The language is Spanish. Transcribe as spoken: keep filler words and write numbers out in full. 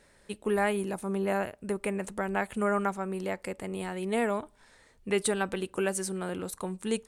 película, y la familia de Kenneth Branagh no era una familia que tenía dinero. De hecho, en la película ese es uno de los conflictos